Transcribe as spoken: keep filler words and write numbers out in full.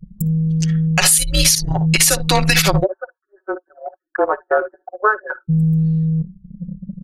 Asimismo, es autor de famosas piezas de música bailable cubana.